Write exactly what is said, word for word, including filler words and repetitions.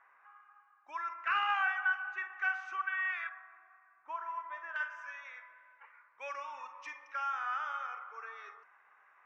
কুল কায়নাত চিৎকার শুনে গরু বেঁধে রাখছে, গরু চিৎকার করে